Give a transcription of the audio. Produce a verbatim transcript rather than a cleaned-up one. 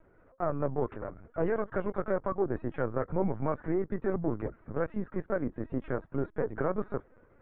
Анна Бокина. А я расскажу, какая погода сейчас за окном в Москве и Петербурге. В российской столице сейчас плюс пять градусов.